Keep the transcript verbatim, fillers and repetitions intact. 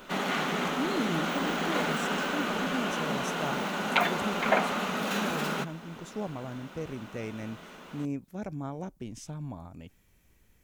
Niin, ihan niin kuin suomalainen perinteinen, niin varmaan Lapin samaani.